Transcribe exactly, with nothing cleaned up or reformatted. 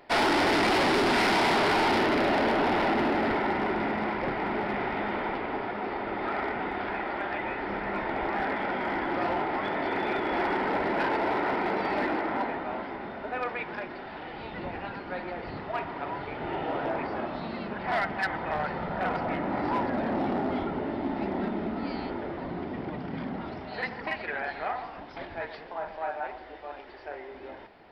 This particular aircraft, page five five eight, if I need to say the